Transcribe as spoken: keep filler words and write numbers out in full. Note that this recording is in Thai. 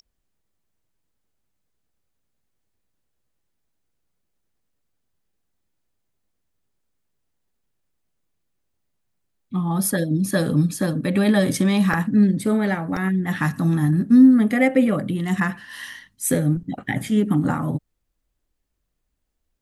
อ๋อเสริมเสริมเสริมไปด้วยเลยใช่ไหมคะอืมช่วงเวลาว่างนะคะตรงนั้นอืมมันก็ได้ประโยชน์ดีนะคะเสริมกับอาชีพของเรา